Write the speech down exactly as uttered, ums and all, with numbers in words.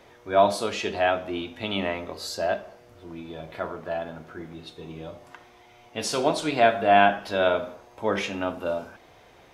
We also should have the pinion angle set. We uh, covered that in a previous video. And so once we have that uh, portion of the